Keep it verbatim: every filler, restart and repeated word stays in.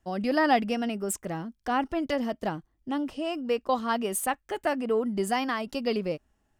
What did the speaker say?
Modular ಅಡ್ಗೆಮನೆಗೋಸ್ಕರ carpenter ಹತ್ರ ನಂಗ್ ಹೇಗ್ ಬೇಕೋ ಹಾಗೆ ಸಖತ್ತಾಗಿರೋ ಡಿಸೈನ್ ಆಯ್ಕೆಗಳಿವೆ.